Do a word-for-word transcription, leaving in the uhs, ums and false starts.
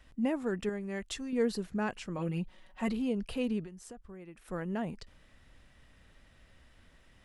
Never during their two years of matrimony had he and Katie been separated for a night.